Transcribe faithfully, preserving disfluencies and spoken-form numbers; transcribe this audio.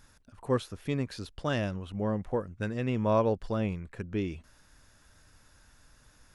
Of course, the Phoenix's plan was more important than any model plane could be.